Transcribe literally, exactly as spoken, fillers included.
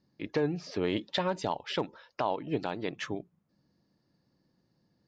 跟随扎脚胜到越南演出。